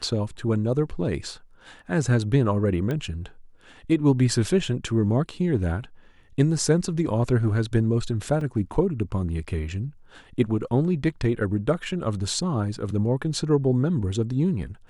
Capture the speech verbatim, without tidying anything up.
itself to another place, as has been already mentioned, it will be sufficient to remark here that, in the sense of the author who has been most emphatically quoted upon the occasion, it would only dictate a reduction of the size of the more considerable members of the Union,